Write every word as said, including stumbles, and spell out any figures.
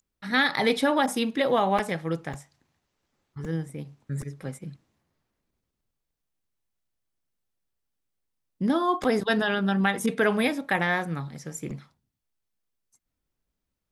Ajá, de hecho agua simple o agua hacia frutas. Cosas así. Entonces, pues sí. No, pues bueno, lo normal. Sí, pero muy azucaradas no, eso sí no.